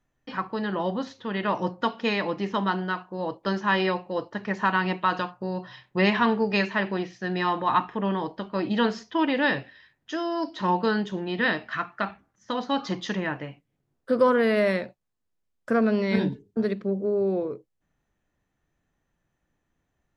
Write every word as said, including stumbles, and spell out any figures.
갖고 있는 러브 스토리를 어떻게 어디서 만났고 어떤 사이였고 어떻게 사랑에 빠졌고 왜 한국에 살고 있으며 뭐 앞으로는 어떻고 이런 스토리를 쭉 적은 종이를 각각 써서 제출해야 돼. 그거를 그러면은 응. 사람들이 보고